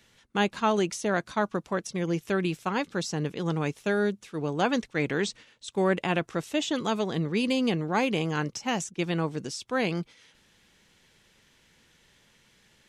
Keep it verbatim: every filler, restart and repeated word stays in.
My colleague Sarah Karp reports nearly thirty-five percent of Illinois third through eleventh graders scored at a proficient level in reading and writing on tests given over the spring.